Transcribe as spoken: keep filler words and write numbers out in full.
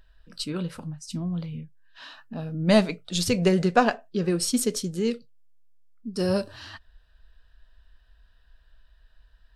lectures, les formations, les... Euh, mais avec, je sais que dès le départ, il y avait aussi cette idée de